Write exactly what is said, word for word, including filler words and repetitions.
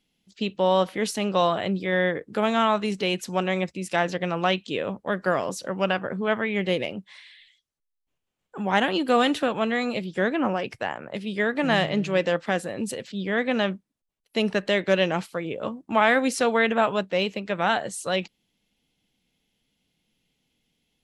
people, if you're single and you're going on all these dates, wondering if these guys are going to like you, or girls, or whatever, whoever you're dating, why don't you go into it wondering if you're going to like them, if you're going to mm-hmm. enjoy their presence, if you're going to think that they're good enough for you? Why are we so worried about what they think of us? Like,